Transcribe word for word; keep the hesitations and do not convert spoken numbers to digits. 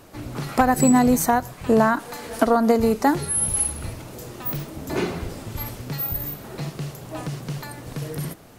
Para finalizar la rondelita,